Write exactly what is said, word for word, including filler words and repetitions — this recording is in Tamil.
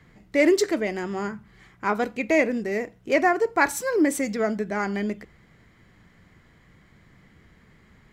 தெரிஞ்சுக்க வேணாமா? அவர்கிட்ட இருந்து ஏதாவது பர்சனல் மெசேஜ் வந்துதா அண்ணனுக்கு?